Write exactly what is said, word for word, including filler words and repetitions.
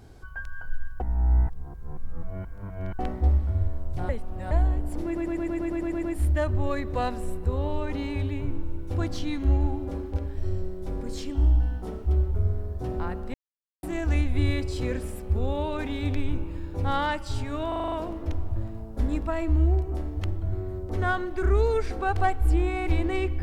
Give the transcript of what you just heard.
Мы, мы, мы, мы, мы, мы с тобой повздорили. Почему? Почему? Опять целый вечер спорили. О чем? Не пойму. Нам дружба потерянный